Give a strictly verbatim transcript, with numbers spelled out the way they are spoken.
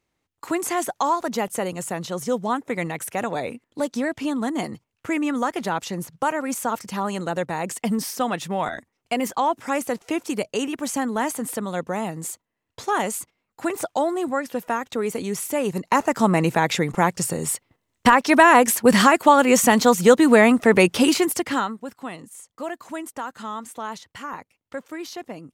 Quince has all the jet-setting essentials you'll want for your next getaway, like European linen, premium luggage options, buttery soft Italian leather bags, and so much more. And is all priced at fifty to eighty percent less than similar brands. Plus, Quince only works with factories that use safe and ethical manufacturing practices. Pack your bags with high-quality essentials you'll be wearing for vacations to come with Quince. Go to quince.com slash pack for free shipping